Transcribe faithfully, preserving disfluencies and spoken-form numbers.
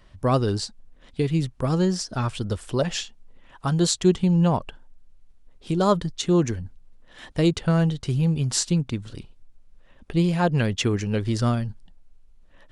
brothers, yet his brothers after the flesh understood him not. He loved children. They turned to him instinctively, but he had no children of his own.